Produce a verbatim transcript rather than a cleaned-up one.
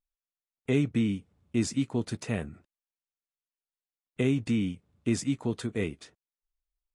A B is equal to ten. A D is equal to eight.